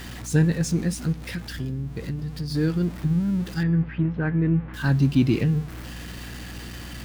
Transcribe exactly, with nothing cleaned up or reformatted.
Seine S M S an Katrin beendete Sören immer mit einem vielsagenden H D G D L.